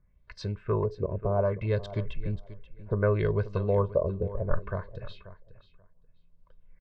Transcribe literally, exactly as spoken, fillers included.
sinful, it's not a bad idea, it's good to be familiar with the laws that underpin our practice.